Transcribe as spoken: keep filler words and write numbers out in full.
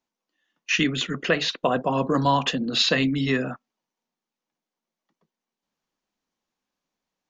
She was replaced by Barbara Martin the same year.